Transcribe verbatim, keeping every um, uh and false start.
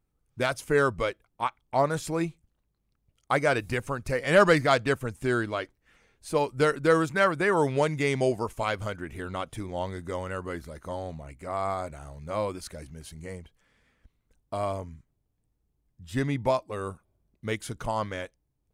That's fair, but I, honestly, I got a different take, and everybody's got a different theory. Like, so there, there was never. They were one game over five hundred here not too long ago, and everybody's like, "Oh my God, I don't know, this guy's missing games." Um, Jimmy Butler makes a comment